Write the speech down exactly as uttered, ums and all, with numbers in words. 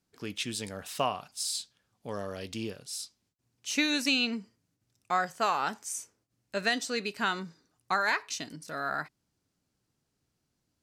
choosing our thoughts or our ideas. Choosing our thoughts eventually become our actions or our